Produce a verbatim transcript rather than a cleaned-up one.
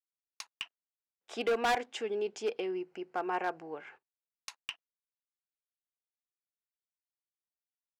Kido mar chuny nitie e wi pipa marabuor.